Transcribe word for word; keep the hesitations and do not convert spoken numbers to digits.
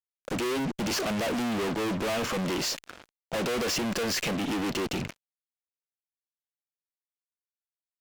Again, it is unlikely you will go blind from this, although the symptoms can be irritating.